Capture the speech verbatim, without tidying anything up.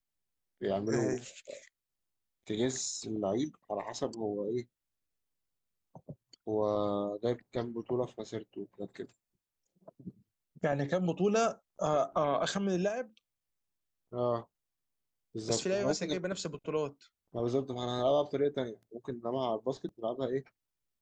بيعملوا ايه؟ تجس اللعيب على حسب هو ايه، هو جايب كام بطولة في مسيرته وحاجات كده. يعني كام بطوله؟ آه آه اخمن اللاعب. اه بس في بالظبط. احنا لعيبه مثلا ممكن، جايبه نفس البطولات. ما بالظبط، ما احنا هنلعبها بطريقة تانية، ممكن نلعبها على الباسكت، نلعبها ايه،